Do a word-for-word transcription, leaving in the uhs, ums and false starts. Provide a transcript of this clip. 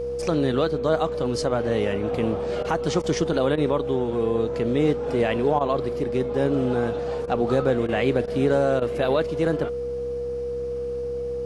اصلا الوقت اتضيع اكتر من سبع دقايق يعني. يمكن حتى شفت الشوط الاولاني برضو كميه يعني وقوع على الارض كتير جدا، ابو جبل واللعيبه كتيره في اوقات كتيره انت